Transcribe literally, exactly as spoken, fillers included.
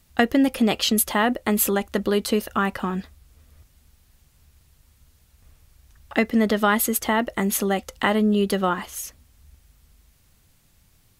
Open the Connections tab and select the Bluetooth icon. Open the Devices tab and select Add a new device.